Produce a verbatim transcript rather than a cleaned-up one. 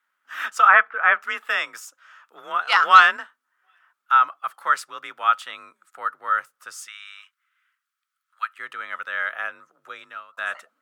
So I have th- I have three things. One, yeah. one um, of course, we'll be watching Fort Worth to see what you're doing over there, and we know that